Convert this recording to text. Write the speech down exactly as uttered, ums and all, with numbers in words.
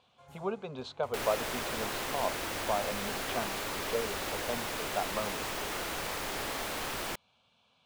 He would have been discovered by the beating of his heart by any mischance of the jailers offended at that moment.